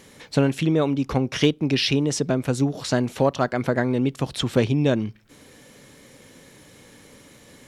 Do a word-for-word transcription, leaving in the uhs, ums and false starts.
sondern vielmehr um die konkreten Geschehnisse beim Versuch, seinen Vortrag am vergangenen Mittwoch zu verhindern.